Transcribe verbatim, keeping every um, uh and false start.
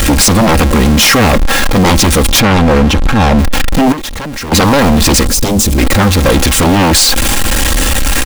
speaks of an evergreen shrub, a native of China and Japan, in which countries alone it is extensively cultivated for use.